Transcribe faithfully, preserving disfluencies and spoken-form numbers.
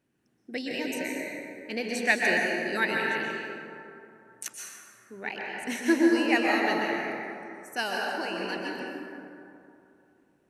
But you answered, and it disrupted your energy. Right. We have all been there. So, Queen, let me